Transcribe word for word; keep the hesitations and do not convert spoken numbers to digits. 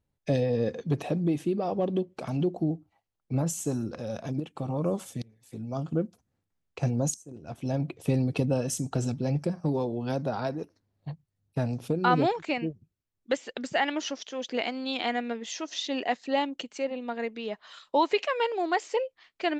آه، بتحبي في بقى برضو عندكم مثل آه، أمير كرارة في في المغرب، كان مثل أفلام فيلم كده اسمه كازابلانكا هو وغادة عادل، كان فيلم اه ممكن. جميل. بس بس انا ما شفتوش، لاني انا ما بشوفش الافلام كتير المغربيه. هو في كمان ممثل كان